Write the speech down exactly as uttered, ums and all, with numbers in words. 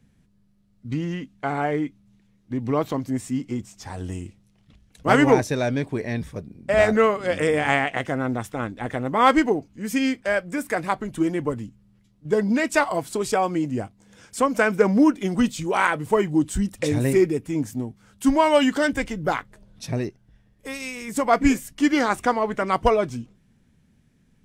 B I, they brought something C H, Charlie. My people, I say I make we end for that. Uh, no, uh, I, I can understand. I can. But my people, you see, uh, this can happen to anybody. The nature of social media. Sometimes the mood in which you are before you go tweet and Charlie. say the things, no. Tomorrow you can't take it back. Charlie. Uh, so, Papis, Kiddy has come out with an apology.